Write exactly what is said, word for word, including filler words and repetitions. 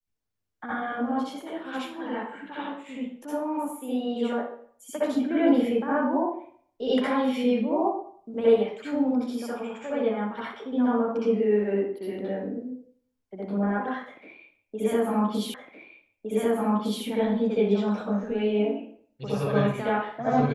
À Manchester, franchement, la plupart du temps, c'est genre, c'est pas qu'il pleut, mais il fait pas beau. Et quand il fait beau, ben, il y a tout le monde qui sort. Genre, tu vois, il y avait un parc énorme à côté de, de, de, de mon appart. Et ça, ça remplit super, et ça, ça remplit super vite. Il y a des gens en train de jouer au Mais ça, ça sport, peut être, et cetera. Non, ça non, peut